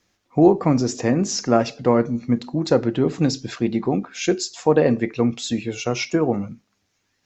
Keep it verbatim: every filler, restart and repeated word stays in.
Hohe Konsistenz, gleichbedeutend mit guter Bedürfnisbefriedigung, schützt vor der Entwicklung psychischer Störungen.